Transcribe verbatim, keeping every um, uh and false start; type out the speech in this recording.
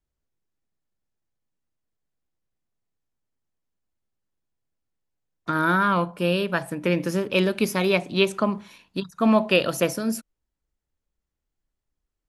Ah, ok, bastante bien. Entonces es lo que usarías. Y es como, y es como que, o sea, es un